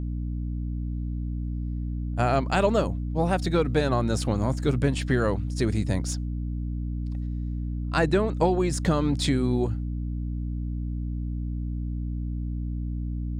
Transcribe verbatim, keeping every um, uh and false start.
Um, I don't know. We'll have to go to Ben on this one. Let's go to Ben Shapiro, see what he thinks. I don't always come to